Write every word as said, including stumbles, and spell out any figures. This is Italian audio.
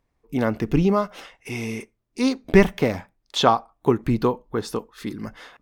in anteprima e, e perché ci ha colpito questo film.